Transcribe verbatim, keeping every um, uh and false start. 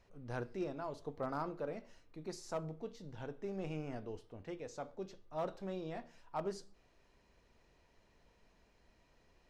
धरती है ना उसको प्रणाम करें, क्योंकि सब कुछ धरती में ही है दोस्तों, ठीक है, सब कुछ अर्थ में ही है। अब इस